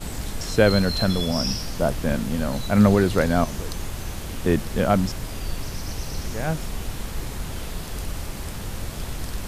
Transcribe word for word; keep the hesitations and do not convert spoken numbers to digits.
seven or ten to one back then. You know, I don't know what it is right now, but it, it I'm gas.